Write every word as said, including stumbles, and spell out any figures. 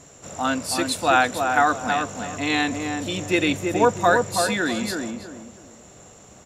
on Six Flags Power Plant, and he did a four-part series